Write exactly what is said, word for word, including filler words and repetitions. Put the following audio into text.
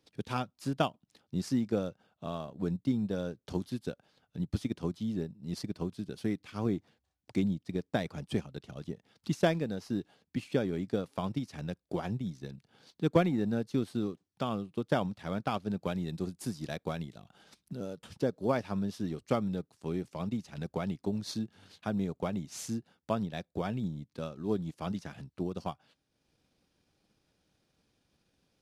就他知道你是一个呃稳定的投资者，你不是一个投机人，你是一个投资者，所以他会给你这个贷款最好的条件。第三个呢是必须要有一个房地产的管理人，这管理人呢就是当然说在我们台湾大部分的管理人都是自己来管理的，呃，在国外他们是有专门的所谓房地产的管理公司，他们有管理师帮你来管理你的，如果你房地产很多的话。